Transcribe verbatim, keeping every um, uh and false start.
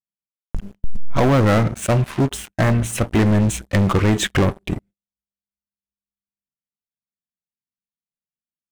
However, some foods and supplements encourage clotting.